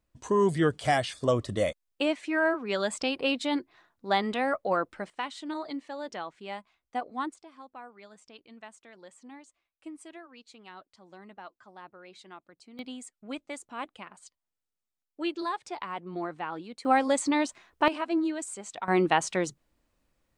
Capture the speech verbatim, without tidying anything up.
Improve your cash flow today. If you're a real estate agent, lender, or professional in Philadelphia that wants to help our real estate investor listeners, consider reaching out to learn about collaboration opportunities with this podcast. We'd love to add more value to our listeners by having you assist our investors